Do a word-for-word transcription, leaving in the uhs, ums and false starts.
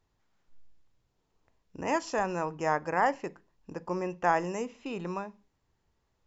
нэшионал географик документальные фильмы